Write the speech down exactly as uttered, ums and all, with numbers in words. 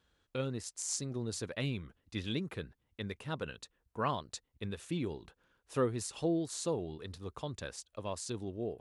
Earnest singleness of aim did Lincoln, in the cabinet, Grant, in the field, throw his whole soul into the contest of our Civil War.